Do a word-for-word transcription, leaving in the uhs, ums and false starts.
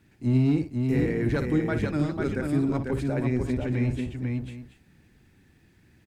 E, e é, eu já estou imaginando, imaginando, eu até fiz uma postagem recentemente, recentemente